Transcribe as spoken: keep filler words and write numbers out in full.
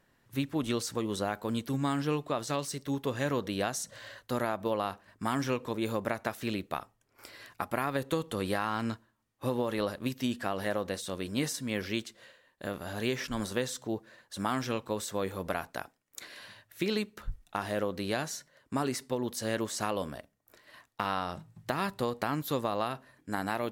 Vypudil svoju zákonitú manželku a vzal si túto Herodias, ktorá bola manželkou jeho brata Filipa. A práve toto Ján hovoril, vytýkal Herodesovi, nesmie žiť v hriešnom zväzku s manželkou svojho brata. Filip a Herodias mali spolu dcéru Salome. A táto tancovala na narodeniny